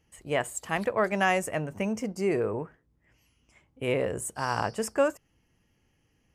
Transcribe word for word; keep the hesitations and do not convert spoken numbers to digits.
Yes, time to organize, and the thing to do is uh, just go through